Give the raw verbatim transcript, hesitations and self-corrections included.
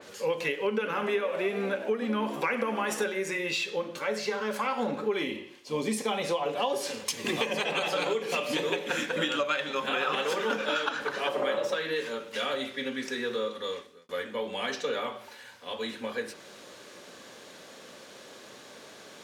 Okay, und dann haben wir den Uli noch, Weinbaumeister lese ich und dreißig Jahre Erfahrung. Uli, so siehst du gar nicht so alt aus. Absolut, absolut. Mittlerweile noch mehr. Ja, hallo, äh, auch von meiner Seite. Äh, ja, ich bin ein bisschen hier der, der Weinbaumeister, ja, aber ich mache jetzt